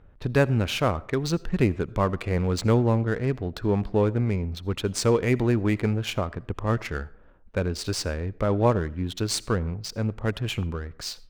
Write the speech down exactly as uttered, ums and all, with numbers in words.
To deaden the shock, it was a pity that Barbicane was no longer able to employ the means which had so ably weakened the shock at departure, that is to say, by water used as springs and the partition breaks.